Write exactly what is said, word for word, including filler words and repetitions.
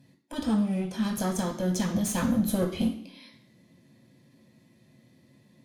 不同于他早早得奖的散文作品，